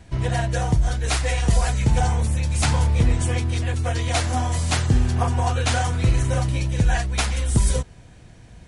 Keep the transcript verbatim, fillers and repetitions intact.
And I don't understand why you gon' see me smoking and drinking in front of your home. I'm all alone, niggas don't kick it like we used to.